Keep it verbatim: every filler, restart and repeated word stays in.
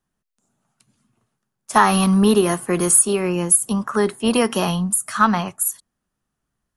Tie-in media for this series include video games, comics,